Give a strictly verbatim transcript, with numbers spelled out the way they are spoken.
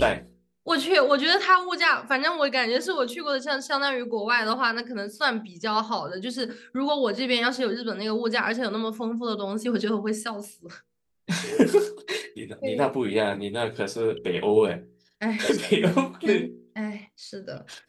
对，我去，我觉得它物价，反正我感觉是我去过的，像相当于国外的话，那可能算比较好的。就是如果我这边要是有日本那个物价，而且有那么丰富的东西，我觉得我会笑死。你那你那不一样，你那可是北欧哎，哎，北欧对，哎，是的，